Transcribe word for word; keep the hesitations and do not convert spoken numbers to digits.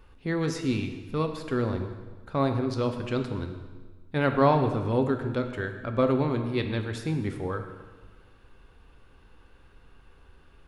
Here was he, Philip Sterling, calling himself a gentleman, in a brawl with a vulgar conductor about a woman he had never seen before.